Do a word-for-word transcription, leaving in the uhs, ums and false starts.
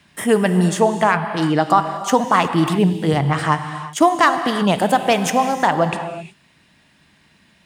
คือมันมีช่วงกลางปีแล้วก็ช่วงปลายปีที่พิมพ์เตือนนะคะช่วงกลางปีเนี่ยก็จะเป็นช่วงตั้งแต่วันที่